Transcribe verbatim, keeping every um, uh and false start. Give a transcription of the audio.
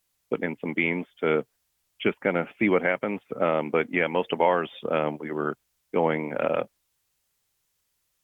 putting in some beans to just kind of see what happens. Um, but yeah, most of ours, um, we were going uh,